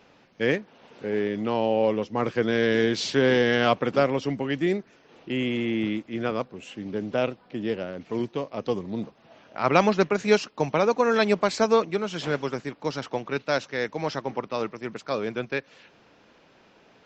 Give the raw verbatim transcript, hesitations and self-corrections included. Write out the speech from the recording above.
¿eh? Eh, no los márgenes, eh, apretarlos un poquitín y, y nada, pues intentar que llegue el producto a todo el mundo. Hablamos de precios, comparado con el año pasado, yo no sé si me puedes decir cosas concretas, que cómo se ha comportado el precio del pescado, evidentemente.